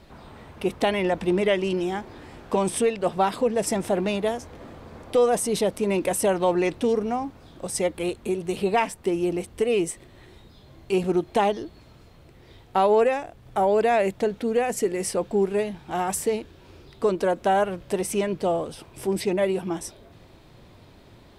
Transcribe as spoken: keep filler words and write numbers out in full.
que están en la primera línea, con sueldos bajos las enfermeras, todas ellas tienen que hacer doble turno, o sea que el desgaste y el estrés es brutal. Ahora, ahora a esta altura se les ocurre a A C E contratar trescientos funcionarios más.